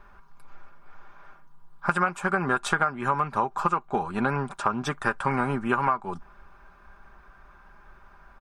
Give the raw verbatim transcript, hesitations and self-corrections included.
하지만 최근 며칠간 위험은 더욱 커졌고 이는 전직 대통령이 위험하고